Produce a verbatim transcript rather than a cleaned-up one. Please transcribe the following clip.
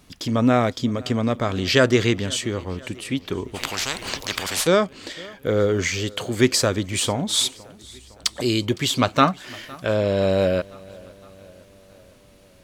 qui m'en a, qui m'a, qui m'en a parlé. J'ai adhéré bien sûr euh, tout de suite au, au projet des professeurs. Euh, j'ai trouvé que ça avait du sens. Et depuis ce matin, euh,